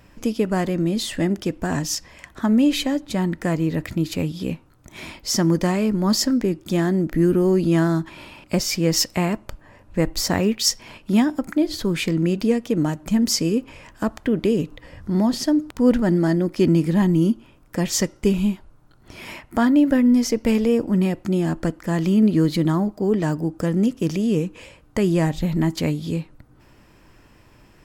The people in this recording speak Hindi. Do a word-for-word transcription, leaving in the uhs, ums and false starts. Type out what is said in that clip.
व्यक्ति के बारे में स्वयं के पास हमेशा जानकारी रखनी चाहिए। समुदाय मौसम विज्ञान ब्यूरो या S C S app, websites या अपने सोशल मीडिया के माध्यम से अप टू डेट मौसम पूर्वानुमानों की निगरानी कर सकते हैं। पानी बढ़ने से पहले उन्हें अपनी आपातकालीन योजनाओं को लागू करने के लिए तैयार रहना चाहिए।